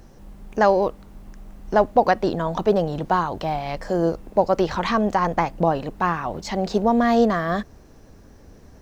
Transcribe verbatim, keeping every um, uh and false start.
เราเราปกติน้องเขาเป็นอย่างนี้หรือเปล่าแกคือปกติเขาทำจานแตกบ่อยหรือเปล่าฉันคิดว่าไม่นะ